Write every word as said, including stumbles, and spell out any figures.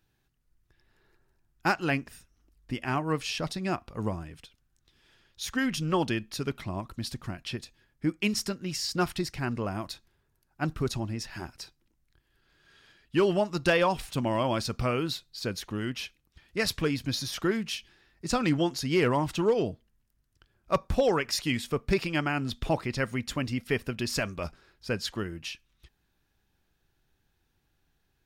At length the hour of shutting up arrived. Scrooge nodded to the clerk, Mister Cratchit, who instantly snuffed his candle out and put on his hat. "You'll want the day off tomorrow, I suppose," said Scrooge. "Yes, please, Mister Scrooge. It's only once a year after all." "A poor excuse for picking a man's pocket every twenty-fifth of December," said Scrooge.